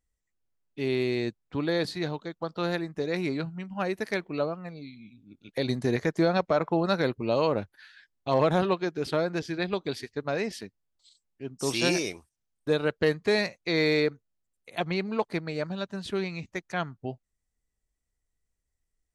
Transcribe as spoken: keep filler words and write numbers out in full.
eh, tú le decías, ok, ¿cuánto es el interés? Y ellos mismos ahí te calculaban el, el interés que te iban a pagar con una calculadora. Ahora lo que te saben decir es lo que el sistema dice. Entonces, Sí, de repente, eh, a mí lo que me llama la atención en este campo